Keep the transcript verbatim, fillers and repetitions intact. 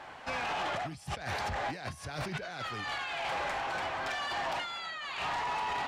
Respect. Yes, athlete to athlete.